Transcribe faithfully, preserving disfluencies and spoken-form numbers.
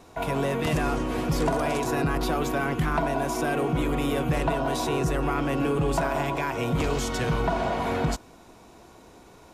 Can live it up two ways, and I chose the uncommon, the subtle beauty of vending machines and ramen noodles I had gotten used to.